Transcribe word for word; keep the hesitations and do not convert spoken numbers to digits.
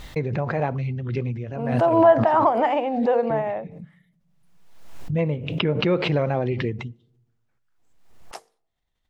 नहीं देता हूँ, खैर आपने हिंट मुझे नहीं दिया था, मैं तुम बताओ ना हिंट दो ना यार। नहीं नहीं, क्यों क्यों खिलौना वाली ट्रेन थी।